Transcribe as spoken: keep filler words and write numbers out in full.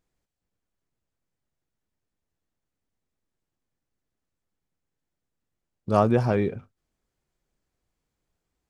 ده دي حقيقة.